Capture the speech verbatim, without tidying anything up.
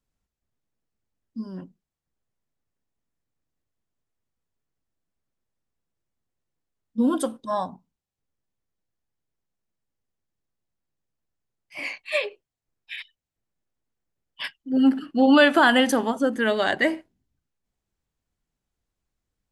음, 너무 좁다. 몸, 몸을 반을 접어서 들어가야 돼?